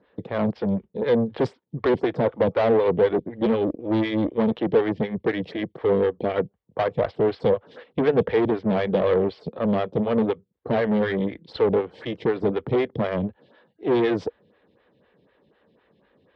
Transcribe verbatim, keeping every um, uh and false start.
accounts and and just briefly talk about that a little bit. You know, we want to keep everything pretty cheap for pod, podcasters, so even the paid is nine dollars a month. And one of the primary sort of features of the paid plan is